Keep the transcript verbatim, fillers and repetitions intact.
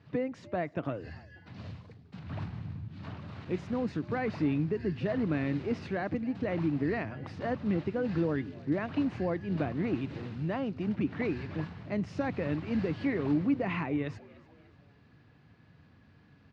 Pink Spectacle. It's no surprising that the Jellyman is rapidly climbing the ranks at Mythical Glory, ranking fourth in ban rate, ninth in pick rate, and second in the hero with the highest